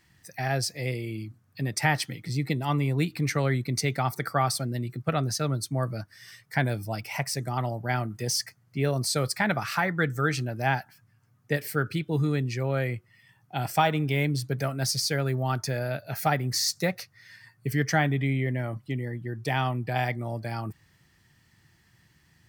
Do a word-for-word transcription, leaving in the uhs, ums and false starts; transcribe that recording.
as a an attachment, because you can, on the Elite controller, you can take off the cross one, then you can put on the Cinnamon. It's more of a kind of like hexagonal round disc deal. And so it's kind of a hybrid version of that, that for people who enjoy uh, fighting games, but don't necessarily want a, a fighting stick. If you're trying to do, you know, you know, your down diagonal down,